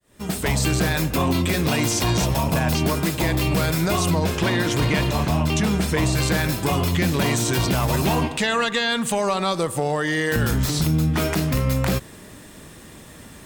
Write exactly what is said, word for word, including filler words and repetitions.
Faces and broken laces, that's what we get when the smoke clears. We get two faces and broken laces. Now we won't care again for another four years.